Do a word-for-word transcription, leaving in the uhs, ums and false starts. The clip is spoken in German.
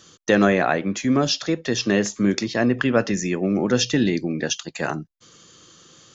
Der neue Eigentümer strebte schnellstmöglich eine Privatisierung oder Stilllegung der Strecke an.